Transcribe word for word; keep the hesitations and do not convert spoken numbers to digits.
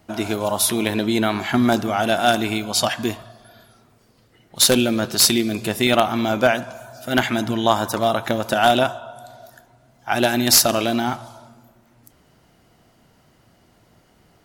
عبده ورسوله نبينا محمد وعلى آله وصحبه وسلم تسليما كثيرا. أما بعد، فنحمد الله تبارك وتعالى على أن يسر لنا